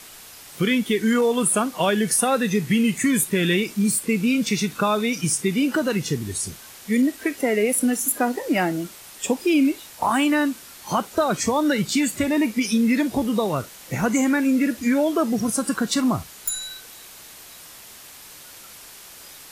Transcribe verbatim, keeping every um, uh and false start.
Frink'e üye olursan aylık sadece bin iki yüz T L'ye istediğin çeşit kahveyi istediğin kadar içebilirsin. Günlük kırk T L'ye sınırsız kahve mi yani? Çok iyiymiş. Aynen. Hatta şu anda iki yüz T L'lik bir indirim kodu da var. E hadi hemen indirip üye ol da bu fırsatı kaçırma.